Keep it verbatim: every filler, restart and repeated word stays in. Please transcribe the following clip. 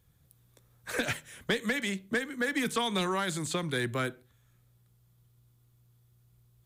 maybe, maybe, maybe it's on the horizon someday, but